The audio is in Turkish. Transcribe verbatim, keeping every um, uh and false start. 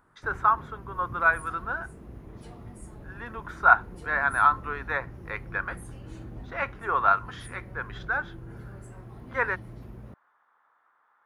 İşte Samsung'un o driver'ını Linux'a ve yani Android'e eklemek. İşte ekliyorlarmış, eklemişler. Gele